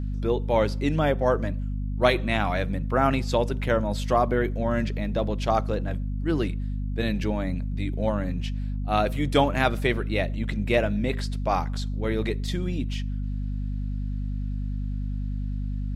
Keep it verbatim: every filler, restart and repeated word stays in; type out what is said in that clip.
Built bars in my apartment right now. I have mint brownie, salted caramel, strawberry, orange, and double chocolate, and I've really been enjoying the orange. Uh, if you don't have a favorite yet, you can get a mixed box where you'll get two each.